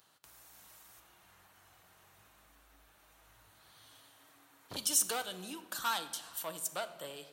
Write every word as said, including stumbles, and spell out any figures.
He just got a new kite for his birthday.